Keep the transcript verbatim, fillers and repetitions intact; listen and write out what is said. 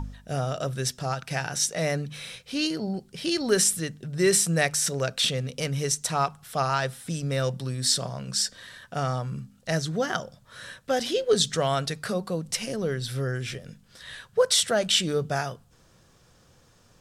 uh, of this podcast. And he he listed this next selection in his top five female blues songs um, as well. But he was drawn to Koko Taylor's version. What strikes you about